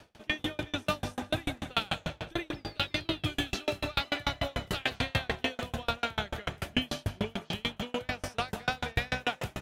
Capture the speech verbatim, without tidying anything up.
Senhores, aos trinta, trinta minutos de jogo, abre a contagem aqui no Maraca. Explodindo essa galera.